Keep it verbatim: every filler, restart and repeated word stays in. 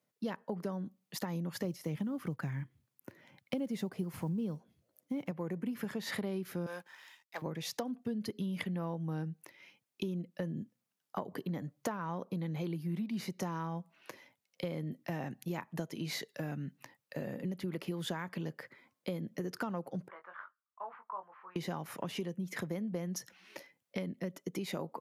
ja, ook dan sta je nog steeds tegenover elkaar. En het is ook heel formeel. Er worden brieven geschreven, er worden standpunten ingenomen, in een, ook in een taal, in een hele juridische taal. En uh, ja, dat is um, uh, natuurlijk heel zakelijk. En het kan ook onprettig overkomen voor jezelf als je dat niet gewend bent. En het, het is ook